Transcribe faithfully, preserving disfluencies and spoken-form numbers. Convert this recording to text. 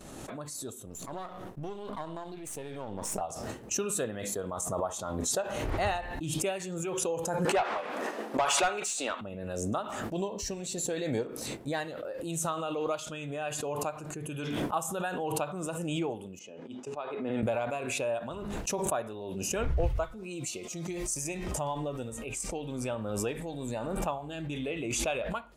yapmak istiyorsunuz. Ama bunun anlamlı bir sebebi olması lazım. Şunu söylemek istiyorum aslında başlangıçta. Eğer ihtiyacınız yoksa ortaklık yapmayın. Başlangıç için yapmayın en azından. Bunu şunun için söylemiyorum. Yani insanlarla uğraşmayın veya işte ortaklık kötüdür. Aslında ben ortaklığın zaten iyi olduğunu düşünüyorum. İttifak etmenin, beraber bir şey yapmanın çok faydalı olduğunu düşünüyorum. Ortaklık iyi bir şey. Çünkü sizin tamamladığınız, eksik olduğunuz yanlarını, zayıf olduğunuz yanlarını tamamlayan birileriyle işler yapmak